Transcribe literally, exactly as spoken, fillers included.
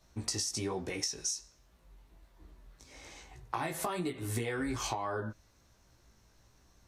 to steel bases. I find it very hard